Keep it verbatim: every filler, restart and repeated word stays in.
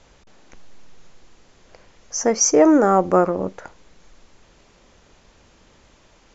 совсем наоборот